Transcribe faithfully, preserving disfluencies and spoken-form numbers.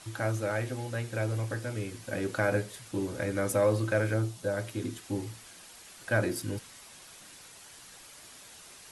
casar e já vão dar entrada no apartamento. Aí o cara, tipo, aí nas aulas o cara já dá aquele, tipo, cara, isso não